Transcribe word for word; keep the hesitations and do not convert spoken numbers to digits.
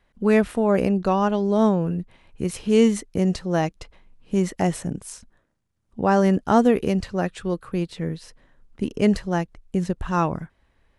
Wherefore in God alone is his intellect, his essence, while in other intellectual creatures the intellect is a power.